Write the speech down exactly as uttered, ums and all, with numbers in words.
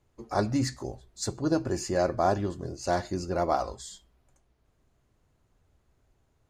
Al disco se puede apreciar varios mensajes grabados.